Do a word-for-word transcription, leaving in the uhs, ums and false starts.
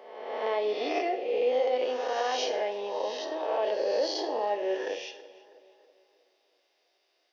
Nei Rike is der ynformaasjebijeenkomsten foar de bewuste meiwurkers.